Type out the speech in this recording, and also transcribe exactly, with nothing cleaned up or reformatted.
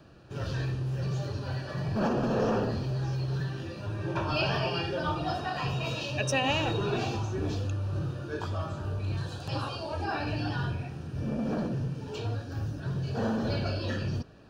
अच्छा है।